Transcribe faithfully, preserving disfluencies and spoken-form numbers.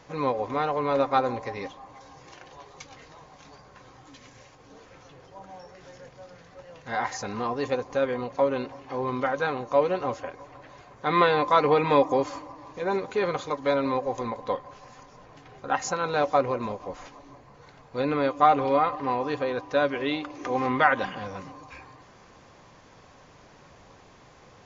الموقوف، ما نقول ماذا قال ابن كثير. أحسن، ما أضيف للتابع من قول أو من بعده من قول أو فعل. أما أن يقال هو الموقوف، إذن كيف نخلط بين الموقوف والمقطوع؟ الأحسن أن لا يقال هو الموقوف، وإنما يقال هو ما أضيف إلى التابع ومن بعده أيضا.